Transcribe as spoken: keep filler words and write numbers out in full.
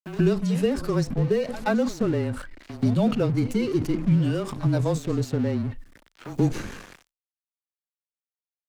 L'heure d'hiver correspondait à l'heure solaire, et donc l'heure d'été était une heure en avance sur le soleil. Ouf.